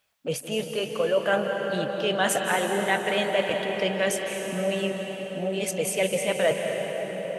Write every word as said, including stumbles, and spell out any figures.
Vestirte, colocan y qué más, alguna prenda que tú tengas muy muy especial que sea para ti.